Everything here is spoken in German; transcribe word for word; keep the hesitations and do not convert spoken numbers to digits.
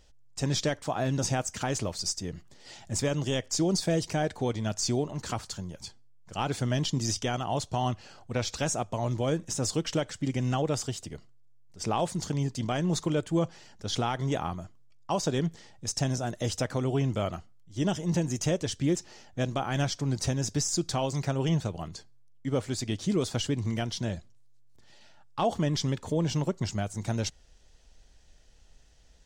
Tennis stärkt vor allem das Herz-Kreislauf-System. Es werden Reaktionsfähigkeit, Koordination und Kraft trainiert. Gerade für Menschen, die sich gerne auspowern oder Stress abbauen wollen, ist das Rückschlagspiel genau das Richtige. Das Laufen trainiert die Beinmuskulatur, das Schlagen die Arme. Außerdem ist Tennis ein echter Kalorienburner. Je nach Intensität des Spiels werden bei einer Stunde Tennis bis zu tausend Kalorien verbrannt. Überflüssige Kilos verschwinden ganz schnell. Auch Menschen mit chronischen Rückenschmerzen kann der